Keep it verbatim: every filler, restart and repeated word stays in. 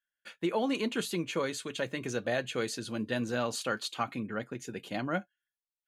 The only interesting choice, which I think is a bad choice, is when Denzel starts talking directly to the camera.